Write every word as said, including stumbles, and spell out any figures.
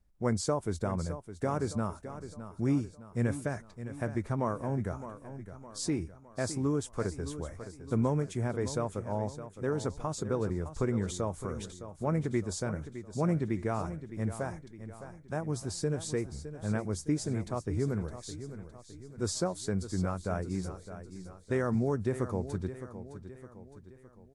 When self is dominant, God is not. We, in effect, have become our own God. C S Lewis put it this way: the moment you have a self at all, there is a possibility of putting yourself first, wanting to be the center, wanting to be God. In fact, that was the sin of Satan, and that was Thesan he taught the human race. The self-sins do not die easily. They are more difficult to detect.